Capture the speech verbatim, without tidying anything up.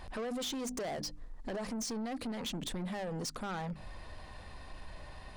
However, she is dead, and I can see no connection between her and this crime.